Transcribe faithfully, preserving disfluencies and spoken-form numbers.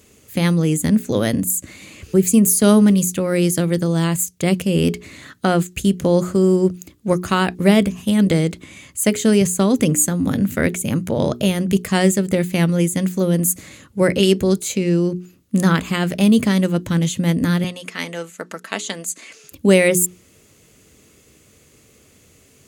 family's influence. We've seen so many stories over the last decade of people who were caught red-handed sexually assaulting someone, for example, and because of their family's influence, were able to not have any kind of a punishment, not any kind of repercussions, whereas